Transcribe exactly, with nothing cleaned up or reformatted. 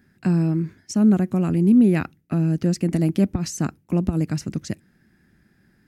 Sanna Rekola oli nimi ja työskentelen Kepassa globaalikasvatuksen